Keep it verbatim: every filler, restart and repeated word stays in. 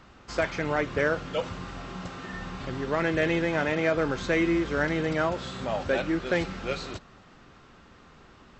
section right there? Nope. Have you run into anything on any other Mercedes or anything else? No. That, that you this, think? This is